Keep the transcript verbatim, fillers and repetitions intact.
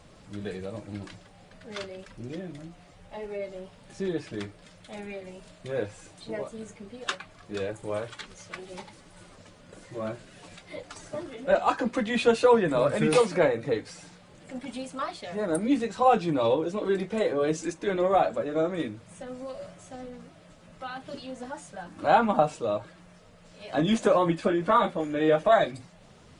Really, I don't know. Really? Yeah, man. Oh, really? Seriously? Oh, really? Yes. Do you know how to use a computer? Yeah, why? Just wondering. Why? Just wondering. Uh, I can produce your show, you know. Any jobs going, Capes? You can produce my show? Yeah, man. Music's hard, you know. It's not really paid, it's, it's doing alright, but you know what I mean? So what? So, but I thought you was a hustler. I am a hustler. Yeah, and you still owe me twenty pounds from the uh, fine.